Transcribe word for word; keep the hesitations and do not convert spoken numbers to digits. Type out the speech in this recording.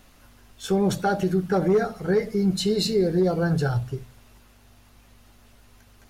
Sono stati tuttavia re-incisi e riarrangiati.